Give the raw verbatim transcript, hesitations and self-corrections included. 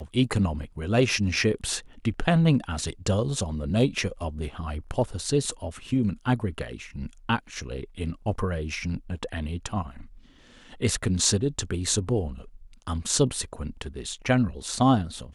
economic relationships, depending as it does on the nature of the hypothesis of human aggregation actually in operation at any time, is considered to be subordinate and subsequent to this general science of